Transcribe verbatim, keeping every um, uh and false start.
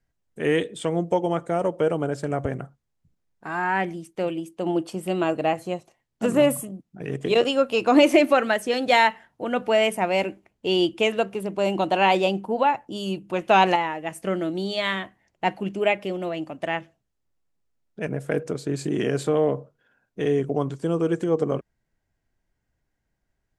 Eh, son un poco más caros, pero merecen la pena. Ah, listo, listo, muchísimas gracias. Ah, no, Entonces, no. Ahí es que, yo digo que con esa información ya uno puede saber eh, qué es lo que se puede encontrar allá en Cuba y pues toda la gastronomía, la cultura que uno va a encontrar. en efecto, sí, sí, eso, eh, como destino turístico te lo